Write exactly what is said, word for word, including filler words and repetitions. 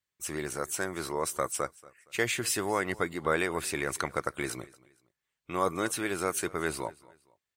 Цивилизациям везло остаться. Чаще всего они погибали во вселенском катаклизме. Но одной цивилизации повезло.